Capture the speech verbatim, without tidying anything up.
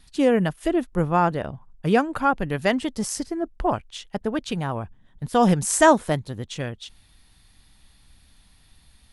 Here, in a fit of bravado, a young carpenter ventured to sit in the porch at the witching hour, and saw himself enter the church.